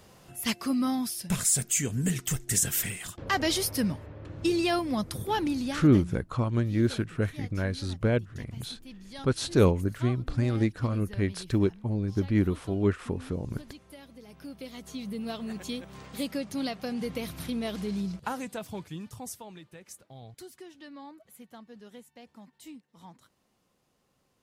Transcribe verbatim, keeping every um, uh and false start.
Ça commence. Par Saturne, mêle-toi de tes affaires. Ah bah justement, il y a au moins trois milliards... True that common usage recognizes bad dreams, but still the dream plainly connotates to it only the beautiful wish fulfillment. Producteur de la coopérative de Noirmoutier, récoltons la pomme de terre primeur de l'île. Aretha Franklin transforme les textes en... Tout ce que je demande, c'est un peu de respect quand tu rentres.